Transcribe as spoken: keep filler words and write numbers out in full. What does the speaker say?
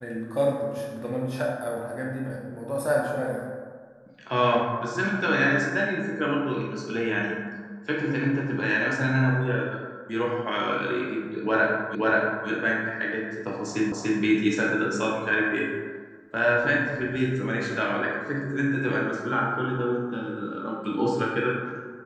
الكارد مش بضمان شقة والحاجات دي، بقى الموضوع سهل شوية يعني. اه بس زي ما انت يعني صدقني الفكره برضو المسؤوليه يعني، فكره ان انت تبقى يعني مثلا انا ابويا بيروح آه، يجيب ورق بنك حاجات تفاصيل بيتي يسدد اقساط مش عارف ايه، ف- فانت في البيت مالكش دعوه، لكن فكره ان انت تبقى المسؤول عن كل ده وانت رب الاسره كده،